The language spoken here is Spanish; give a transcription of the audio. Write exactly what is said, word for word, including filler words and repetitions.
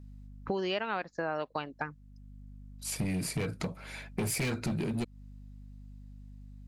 pudieron haberse dado cuenta. Sí, es cierto, es cierto. Yo, yo